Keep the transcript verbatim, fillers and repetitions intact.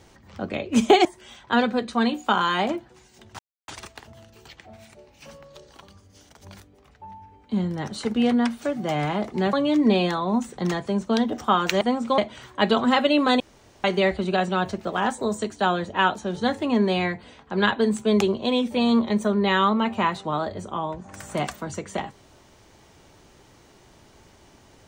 Okay, I'm gonna put twenty-five. And that should be enough for that. Nothing in nails, and nothing's going to deposit. Nothing's going to, I don't have any money right there because you guys know I took the last little six dollars out. So there's nothing in there. I've not been spending anything. And so now my cash wallet is all set for success.